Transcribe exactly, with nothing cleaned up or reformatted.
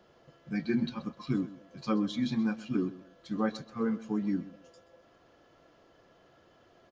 They didn't have a clue that I was using their flu to write a poem for you.